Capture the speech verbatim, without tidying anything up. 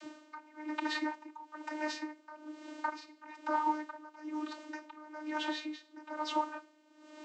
nivel eclesiástico pertenece al Arciprestado de Calatayud dentro de la diócesis de Tarazona.